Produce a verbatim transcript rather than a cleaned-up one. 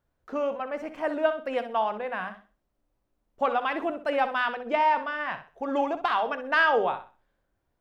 คือมันไม่ใช่แค่เรื่องเตียงนอนด้วยนะผลไม้ที่คุณเตรียมมามันแย่มากคุณรู้หรือเปล่าว่ามันเน่าอ่ะ